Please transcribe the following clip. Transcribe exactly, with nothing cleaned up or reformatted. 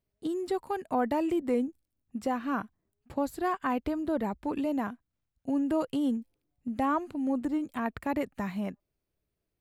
ᱤᱧ ᱡᱚᱠᱷᱚᱱ ᱚᱰᱟᱨ ᱞᱤᱫᱟᱹᱧ ᱡᱟᱦᱟᱸ ᱯᱷᱚᱥᱨᱟ ᱟᱭᱴᱮᱢ ᱫᱚ ᱨᱟᱹᱯᱩᱫ ᱞᱮᱱᱟ ᱩᱱᱫᱚ ᱤᱧ ᱰᱟᱢᱯ ᱢᱩᱫᱽᱨᱮᱧ ᱟᱴᱠᱟᱨᱮᱫ ᱛᱟᱦᱮᱸᱫ ᱾